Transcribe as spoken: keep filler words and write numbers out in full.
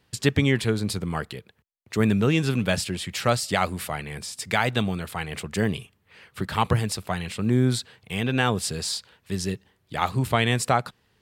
is dipping your toes into the market. Join the millions of investors who trust Yahoo Finance to guide them on their financial journey. For comprehensive financial news and analysis, visit yahoo finance dot com.